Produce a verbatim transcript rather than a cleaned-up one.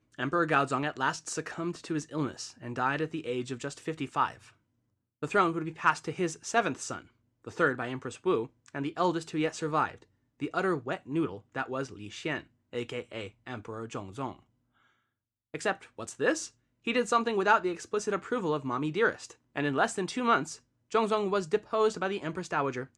Emperor Gaozong at last succumbed to his illness and died at the age of just fifty-five. The throne would be passed to his seventh son, the third by Empress Wu, and the eldest who yet survived, the utter wet noodle that was Li Xian, aka Emperor Zhongzong. Except, what's this? He did something without the explicit approval of Mommy Dearest, and in less than two months, Zhongzong was deposed by the Empress Dowager